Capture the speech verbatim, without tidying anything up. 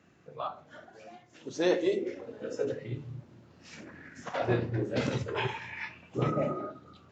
يطلع وسيأتي بعدين